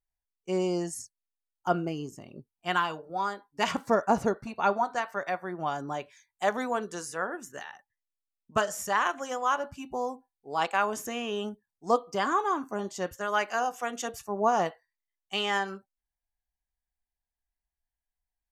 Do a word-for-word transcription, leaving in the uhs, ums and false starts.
is amazing. And I want that for other people. I want that for everyone. Like, everyone deserves that. But sadly, a lot of people, like I was saying, look down on friendships. They're like, oh, friendships for what? And